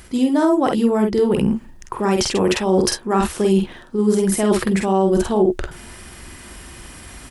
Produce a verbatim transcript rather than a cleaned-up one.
"Do you know what you are doing?" cried George Holt, roughly, losing self-control with hope.